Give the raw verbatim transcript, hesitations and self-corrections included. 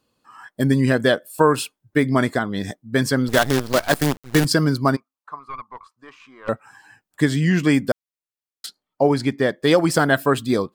And then you have that first big money contract. Ben Simmons got his. I think Ben Simmons' money comes on the books this year because usually the always get that. They always sign that first deal.